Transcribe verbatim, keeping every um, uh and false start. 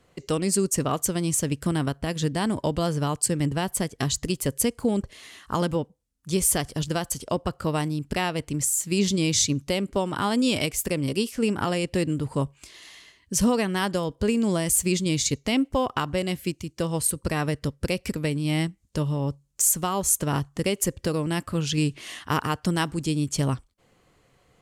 Tonizujúce valcovanie sa vykonáva tak, že danú oblasť valcujeme dvadsať až tridsať sekúnd alebo desať až dvadsať opakovaní práve tým svižnejším tempom, ale nie extrémne rýchlým, ale je to jednoducho zhora nadol plynulé svižnejšie tempo a benefity toho sú práve to prekrvenie toho svalstva, receptorov na koži a, a to nabudenie tela.